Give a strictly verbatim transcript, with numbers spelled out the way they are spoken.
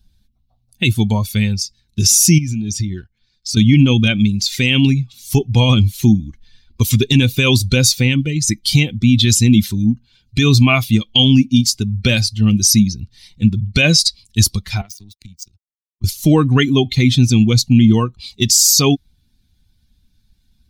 Hey, football fans, the season is here. So you know that means family, football, and food. But for the N F L's best fan base, it can't be just any food. Bills Mafia only eats the best during the season. And the best is Picasso's Pizza. With four great locations in Western New York, it's so